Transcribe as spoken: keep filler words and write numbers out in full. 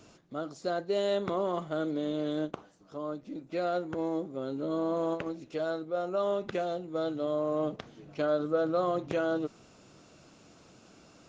مقصد ما همه خاک کرب و بلا، کربلا کربلا کربلا کربلا.